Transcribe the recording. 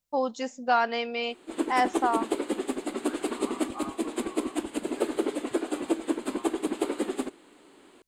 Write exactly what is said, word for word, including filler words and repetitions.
हो जिस गाने में ऐसा।